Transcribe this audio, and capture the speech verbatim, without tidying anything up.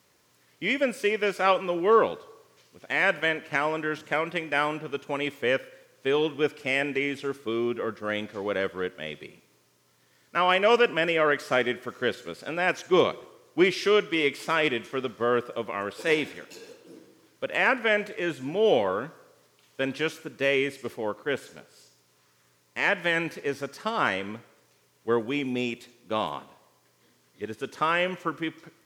You even see this out in the world, with Advent calendars counting down to the twenty-fifth, filled with candies or food or drink or whatever it may be. Now, I know that many are excited for Christmas, and that's good. We should be excited for the birth of our Savior. But Advent is more than just the days before Christmas. Advent is a time where we meet God. It is a time for, pre-